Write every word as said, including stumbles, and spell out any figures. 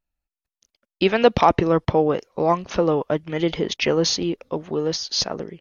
Even the popular poet Longfellow admitted his jealousy of Willis' salary.